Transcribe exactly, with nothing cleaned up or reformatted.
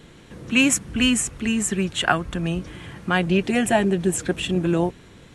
Please, please, please reach out to me. My details are in the description below.